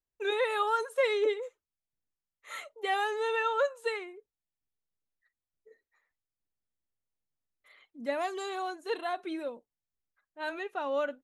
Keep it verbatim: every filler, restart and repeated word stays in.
nueve once. Ya van nueve once. Ya van nueve once rápido. Hazme el favor.